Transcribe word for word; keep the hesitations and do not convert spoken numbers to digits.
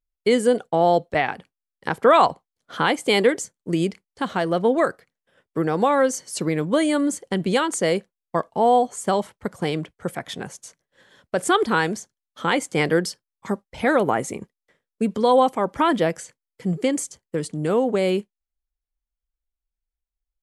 isn't all bad. After all, high standards lead to high-level work. Bruno Mars, Serena Williams, and Beyoncé are all self-proclaimed perfectionists. But sometimes, high standards are paralyzing. We blow off our projects convinced there's no way